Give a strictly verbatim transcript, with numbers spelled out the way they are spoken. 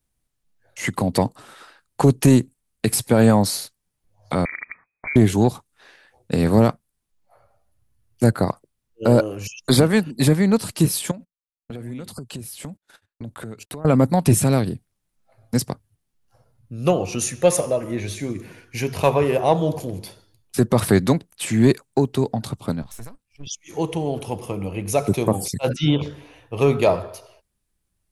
Je suis content. Côté expérience, euh, tous les jours. Et voilà. D'accord. Euh, Euh, je- j'avais, j'avais une autre question. J'avais une oui. autre question. Donc, euh, toi, là, maintenant, tu es salarié, n'est-ce pas? Non, je suis pas salarié, je suis, je travaille à mon compte. C'est parfait. Donc, tu es auto-entrepreneur, c'est ça? Je suis auto-entrepreneur, C'est exactement. parfait. C'est-à-dire, regarde.